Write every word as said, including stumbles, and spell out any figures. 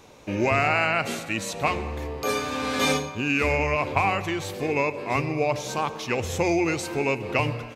Wasty skunk, your heart is full of unwashed socks, your soul is full of gunk.